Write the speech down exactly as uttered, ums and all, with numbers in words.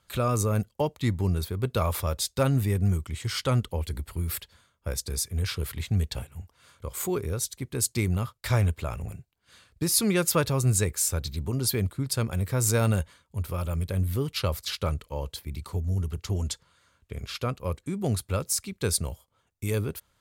klar sein, ob die Bundeswehr Bedarf hat. Dann werden mögliche Standorte geprüft, heißt es in der schriftlichen Mitteilung. Doch vorerst gibt es demnach keine Planungen. Bis zum Jahr zweitausendsechs hatte die Bundeswehr in Külsheim eine Kaserne und war damit ein Wirtschaftsstandort, wie die Kommune betont. Den Standort Übungsplatz gibt es noch. Er wird